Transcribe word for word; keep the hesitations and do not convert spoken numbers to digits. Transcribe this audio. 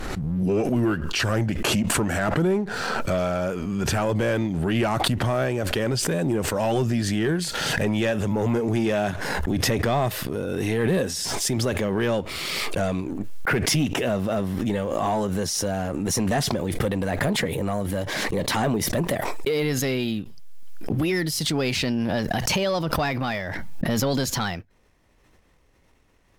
what we were trying to keep from happening, uh, the Taliban reoccupying Afghanistan, you know, for all of these years, and yet the moment we uh, we take off, uh, here it is. It seems like a real um, critique of, of you know all of this uh, this investment we've put into that country and all of the you know time we spent there. It is a weird situation, a, a tale of a quagmire as old as time.